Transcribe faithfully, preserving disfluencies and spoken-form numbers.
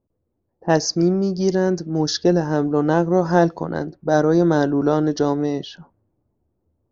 تصمیم میگیرند مشکل حمل و نقل را حل کنند برای معلولان جامعهشان